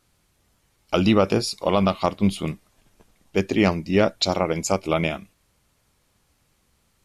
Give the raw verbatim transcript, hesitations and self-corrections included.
Aldi batez Holandan jardun zuen, Petri Handia tsarrarentzat lanean.